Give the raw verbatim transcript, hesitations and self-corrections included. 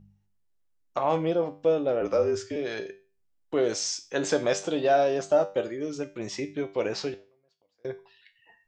No, mira, papá, la verdad es que, pues, el semestre ya, ya estaba perdido desde el principio, por eso ya no me esforcé.